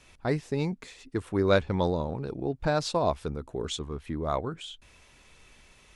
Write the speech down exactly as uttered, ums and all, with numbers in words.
I think if we let him alone, it will pass off in the course of a few hours.